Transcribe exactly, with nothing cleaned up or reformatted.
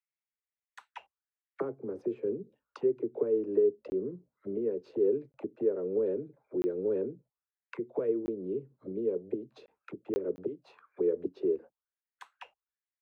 Park ma-City tye ki kwayi lee tim mia acel ki pyera angwen wi angwen ki kwayi winyi mia abic ki pyera abic wi abicel.